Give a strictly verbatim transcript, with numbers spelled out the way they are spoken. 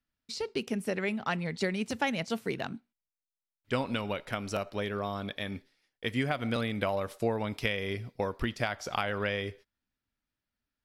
you should be considering on your journey to financial freedom. Don't know what comes up later on. And if you have a million dollar four oh one k or pre-tax I R A,